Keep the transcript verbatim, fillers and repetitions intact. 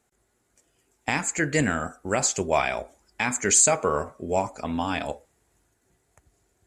After dinner, rest a while; after supper, walk a mile.